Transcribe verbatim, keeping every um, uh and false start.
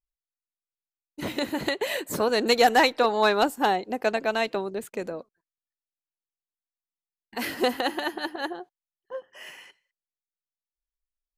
そうだよね。いや、ないと思います。はい。なかなかないと思うんですけど。